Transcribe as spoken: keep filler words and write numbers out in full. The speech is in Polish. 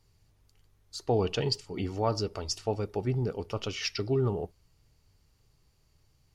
Społeczeństwo i władze państwowe powinny otaczać szczególną opieką